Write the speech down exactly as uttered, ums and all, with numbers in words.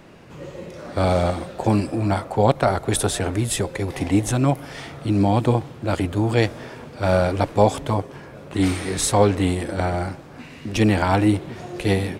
eh, con una quota a questo servizio che utilizzano in modo da ridurre eh, l'apporto di soldi eh, generali che